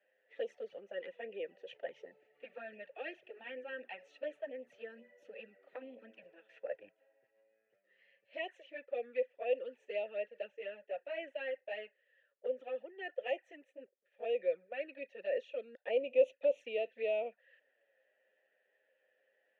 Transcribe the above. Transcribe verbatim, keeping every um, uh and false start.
Christus und sein Evangelium zu sprechen. Wir wollen mit euch gemeinsam als Schwestern in Zion zu ihm kommen und ihm nachfolgen. Herzlich willkommen, wir freuen uns sehr heute, dass ihr dabei seid bei unserer hundertdreizehnten Folge. Meine Güte, da ist schon einiges passiert. Wir